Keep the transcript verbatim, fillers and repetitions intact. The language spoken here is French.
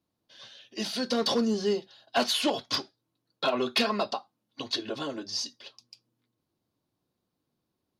Il fut intronisé Hatshepsut par le Karmapa, dont il devint le disciple.